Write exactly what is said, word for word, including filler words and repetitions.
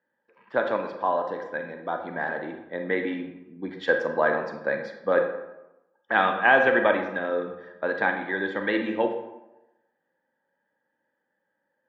touch on this politics thing and about humanity, and maybe we could shed some light on some things. But um, as everybody's known, by the time you hear this, or maybe hope